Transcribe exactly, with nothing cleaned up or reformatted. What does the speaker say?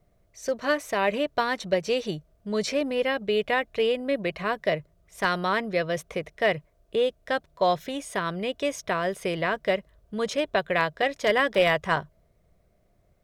सुबह साढ़े पाँच बजे ही, मुझे मेरा बेटा ट्रेन में बिठाकर, सामान व्यवस्थित कर, एक कप कॉफ़ी सामने के स्टाल से लाकर, मुझे पकड़ाकर चला गया था।